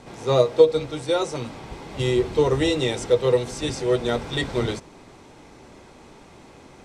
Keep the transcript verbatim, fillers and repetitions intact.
за тот энтузиазм и то рвение, с которым все сегодня откликнулись